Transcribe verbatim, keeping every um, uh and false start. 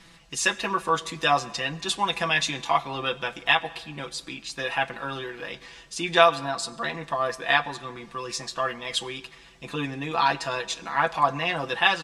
It's September first, two thousand ten. Just want to come at you and talk a little bit about the Apple keynote speech that happened earlier today. Steve Jobs announced some brand new products that Apple is going to be releasing starting next week, including the new iTouch, an iPod Nano that has